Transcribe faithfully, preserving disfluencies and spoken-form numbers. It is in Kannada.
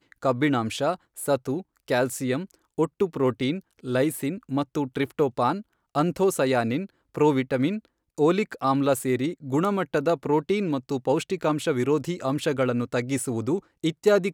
ಕಬ್ಬಿಣಾಂಶ, ಸತು, ಕ್ಯಾಲ್ಸಿಯಂ, ಒಟ್ಟು ಪ್ರೋಟೀನ್, ಲೈಸಿನ್ ಮತ್ತು ಟ್ರಿಪ್ಟೋಪಾನ್, ಅಂಥೋಸಯಾನಿನ್, ಪ್ರೋವಿಟಮಿನ್, ಓಲಿಕ್ ಆಮ್ಲ ಸೇರಿ ಗುಣಮಟ್ಟದ ಪ್ರೋಟೀನ್ ಮತ್ತು ಪೌಷ್ಟಿಕಾಂಶ ವಿರೋಧಿ ಅಂಶಗಳನ್ನು ತಗ್ಗಿಸುವುದು ಇತ್ಯಾದಿ